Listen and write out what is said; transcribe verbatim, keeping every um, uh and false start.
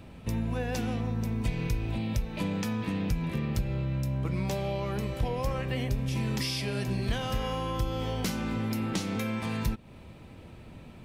Well, but more important, you should know